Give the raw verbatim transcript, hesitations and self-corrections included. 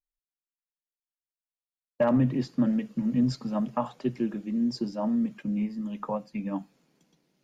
Damit ist man mit nun insgesamt acht Titelgewinnen zusammen mit Tunesien Rekordsieger.